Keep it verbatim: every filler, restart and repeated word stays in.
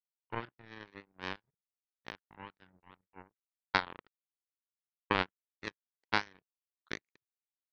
Ordinary men have more than one role power, but it's tired quick.